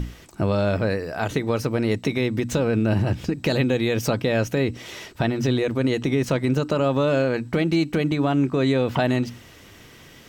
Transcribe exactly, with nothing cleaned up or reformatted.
अब आर्थिक वर्ष पनि यत्तिकै बित्छ क्यालेन्डर इयर सके जस्तै फाइनेन्सियल इयर पनि यत्तिकै सकिन्छ। तर अब ट्वेन्टी ट्वेन्टी वानको यो फाइनेन्स